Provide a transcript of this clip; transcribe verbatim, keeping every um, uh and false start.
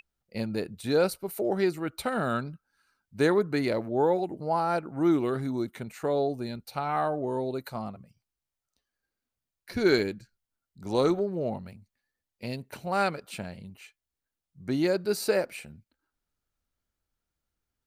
and that just before his return, there would be a worldwide ruler who would control the entire world economy. Could global warming and climate change be a deception